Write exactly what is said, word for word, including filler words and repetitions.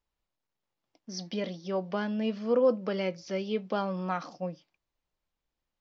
сбер ебаный в рот блядь заебал нахуй